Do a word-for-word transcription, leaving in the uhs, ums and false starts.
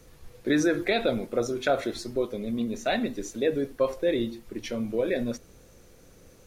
Призыв к этому, прозвучавший в субботу на мини-саммите, следует повторить, причем более настойчиво.